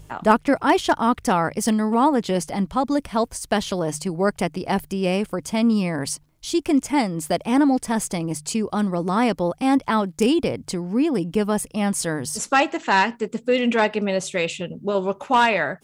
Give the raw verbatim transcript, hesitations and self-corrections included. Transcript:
Doctor Aisha Akhtar is a neurologist and public health specialist who worked at the F D A for ten years. She contends that animal testing is too unreliable and outdated to really give us answers. Despite the fact that the Food and Drug Administration will require